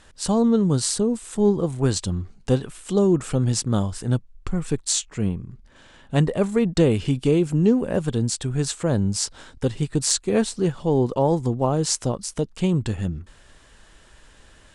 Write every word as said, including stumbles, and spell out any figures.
Solomon was so full of wisdom that it flowed from his mouth in a perfect stream, and every day he gave new evidence to his friends that he could scarcely hold all the wise thoughts that came to him.